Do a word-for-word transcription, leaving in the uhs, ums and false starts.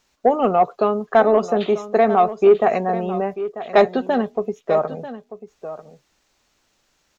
Unu nokton Karlo sentis tre malkvieta enanime kaj tute ne povis dormi.